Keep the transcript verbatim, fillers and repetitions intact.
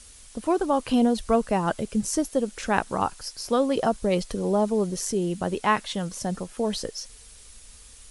Before the volcanoes broke out, it consisted of trap rocks, slowly upraised to the level of the sea by the action of the central forces.